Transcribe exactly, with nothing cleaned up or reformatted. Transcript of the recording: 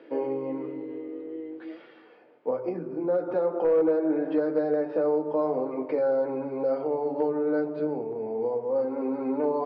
وإذ نتقنا الجبل فوقهم كأنه ظلة وظنوا